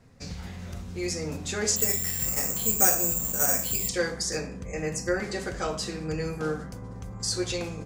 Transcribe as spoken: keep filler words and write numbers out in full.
using joystick and key button uh, keystrokes, and, and it's very difficult to maneuver switching